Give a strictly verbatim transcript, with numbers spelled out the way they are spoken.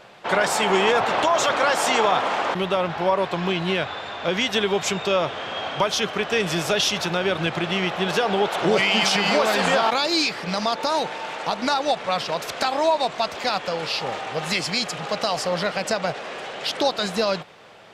Красивый. И это тоже красиво. Ударом поворотом мы не видели. В общем-то, больших претензий в защите, наверное, предъявить нельзя. Но вот ой, ничего себе. Раих намотал. Одного прошу. От второго подката ушел. Вот здесь, видите, попытался уже хотя бы что-то сделать.